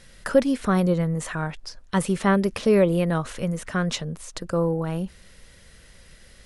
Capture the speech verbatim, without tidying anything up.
Could he find it in his heart, as he found it clearly enough in his conscience, to go away?